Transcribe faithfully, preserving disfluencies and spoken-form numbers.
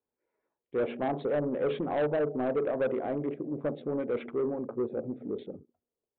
Der Schwarze Eschen-Auwald meidet aber die eigentliche Uferzone der Ströme und größeren Flüsse.